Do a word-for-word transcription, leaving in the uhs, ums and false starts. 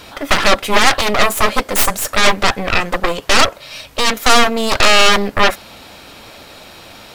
If it helped you out, and also hit the subscribe button on the way out, and follow me on or